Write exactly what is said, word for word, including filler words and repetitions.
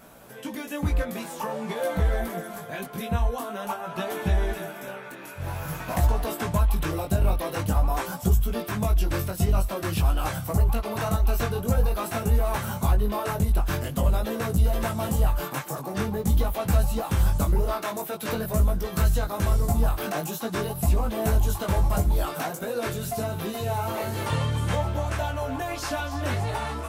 Together we can be stronger, helping out one another. Ascolta sto battito, la terra tua te chiama. Su sto ritmo oggi questa sera sto diciana. Famenta come taranta siete due de castaria. Anima la vita e do una melodia e una mania. Acqua come me picchia fantasia. Dammi una camuffa a tutte le forme giunta sia mano mia. La giusta direzione, la giusta compagnia. E per la giusta via.